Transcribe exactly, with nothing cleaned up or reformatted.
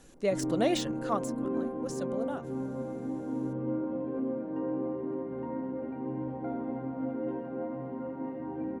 The explanation, consequently, was simple enough.